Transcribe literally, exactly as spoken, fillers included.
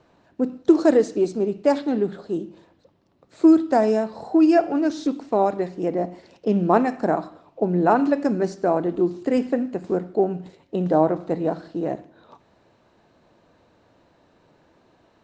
moet toegerus wees met die tegnologie, voertuie, goeie ondersoekvaardighede en mannekrag om landelike misdade doeltreffend te voorkom en daarop te reageer.